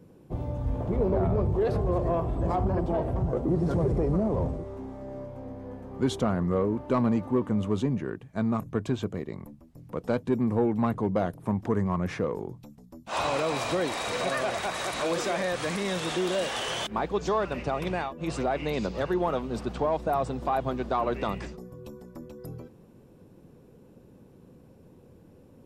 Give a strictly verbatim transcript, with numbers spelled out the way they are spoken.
We don't know if we want aggressive or uh, we just want to stay mellow. This time, though, Dominique Wilkins was injured and not participating. But that didn't hold Michael back from putting on a show. Oh, that was great. Uh, I wish I had the hands to do that. Michael Jordan, I'm telling you now, he says, I've named them. Every one of them is the twelve thousand five hundred dollar dunk.